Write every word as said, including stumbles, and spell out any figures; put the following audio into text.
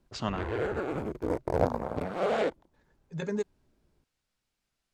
zona. Depende